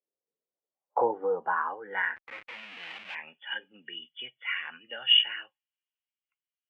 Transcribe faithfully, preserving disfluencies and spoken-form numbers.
Cô vừa bảo là bạn thân bị chết thảm đó sao?